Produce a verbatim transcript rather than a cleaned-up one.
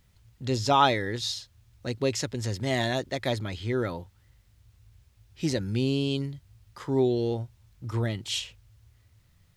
desires, like wakes up and says, man, that, that guy's my hero. He's a mean, cruel Grinch.